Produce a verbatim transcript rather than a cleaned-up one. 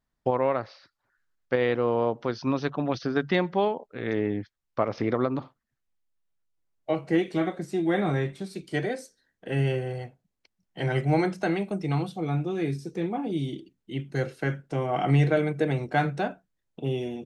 por horas, pero pues no sé cómo estés de tiempo eh, para seguir hablando. Ok, claro que sí. Bueno, de hecho, si quieres, eh, en algún momento también continuamos hablando de este tema y, y perfecto. A mí realmente me encanta. eh,